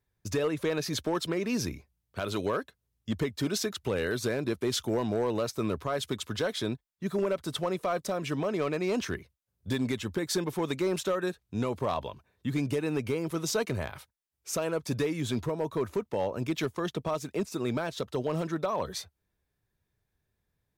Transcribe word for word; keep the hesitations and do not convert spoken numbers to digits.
Daily Fantasy Sports made easy. How does it work? You pick two to six players, and if they score more or less than their PrizePicks projection, you can win up to twenty-five times your money on any entry. Didn't get your picks in before the game started? No problem. You can get in the game for the second half. Sign up today using promo code FOOTBALL and get your first deposit instantly matched up to one hundred dollars.